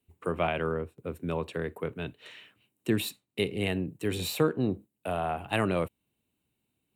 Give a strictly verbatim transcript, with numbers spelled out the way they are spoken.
provider of of military equipment. There's a and there's a certain, uh, I don't know if